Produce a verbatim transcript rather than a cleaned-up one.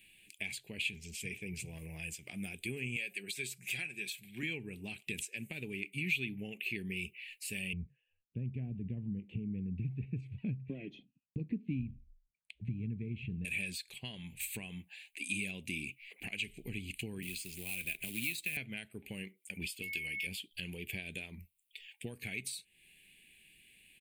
ask questions and say things along the lines of, I'm not doing it. There was this kind of this real reluctance. And by the way, usually you won't hear me saying, thank God the government came in and did this. But right. Look at the the innovation that has come from the E L D. Project forty-four uses a lot of that. Now, we used to have MacroPoint, and we still do, I guess, and we've had um, FourKites.